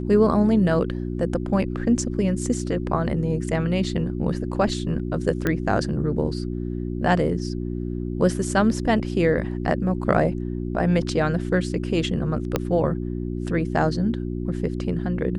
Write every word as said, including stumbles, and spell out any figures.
We will only note that the point principally insisted upon in the examination was the question of the three thousand rubles. That is, was the sum spent here at Mokroe by Mitya on the first occasion a month before three thousand or fifteen hundred?